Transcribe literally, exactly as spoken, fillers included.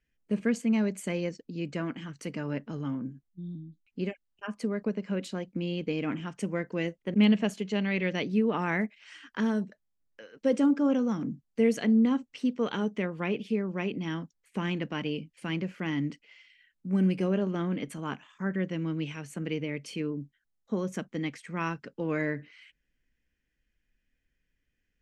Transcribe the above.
The first thing I would say is you don't have to go it alone. Mm. You don't have to work with a coach like me. They don't have to work with the manifestor generator that you are. Uh, but don't go it alone. There's enough people out there right here, right now. Find a buddy, find a friend. When we go it alone, it's a lot harder than when we have somebody there to pull us up the next rock or